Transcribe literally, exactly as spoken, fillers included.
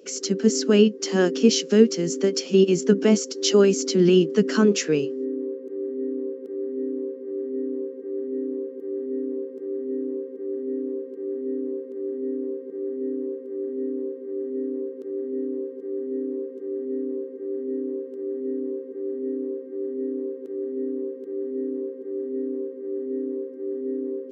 to persuade Turkish voters that he is the best choice to lead the country.